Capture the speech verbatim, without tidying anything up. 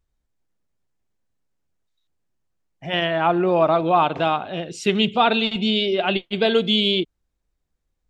Eh, allora, guarda, eh, se mi parli di, a livello di